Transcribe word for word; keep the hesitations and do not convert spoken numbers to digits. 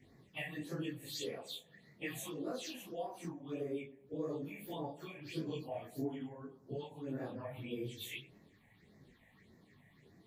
and then turn it into sales. And so let's just walk through what a, what a lead funnel could and should look like for your local internet marketing agency.